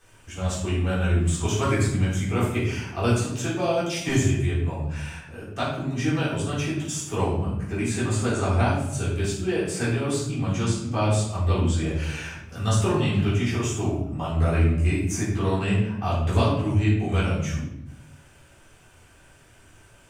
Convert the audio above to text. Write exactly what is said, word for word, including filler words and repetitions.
Už nás spojíme, nevím, s kosmetickými přípravky, ale co třeba čtyři v jednom, tak můžeme označit strom, který si na své zahrádce pěstuje seniorský manželský pár z Andaluzie. Na stromě jim totiž rostou mandarinky, citrony a dva druhy pomerančů.